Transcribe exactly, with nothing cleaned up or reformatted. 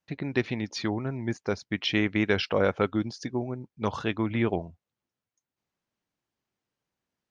Nach heutigen Definitionen misst das Budget weder Steuervergünstigungen noch Regulierung.